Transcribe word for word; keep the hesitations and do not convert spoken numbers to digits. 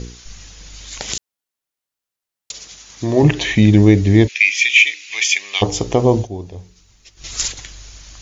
мультфильмы две тысячи восемнадцатого года